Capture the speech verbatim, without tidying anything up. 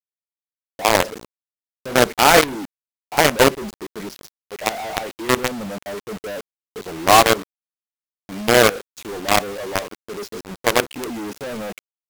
So like I, I am open to criticism. Like I, I hear them, and then I think that there's a lot of merit to a lot of a lot of criticism. So like what you were saying, like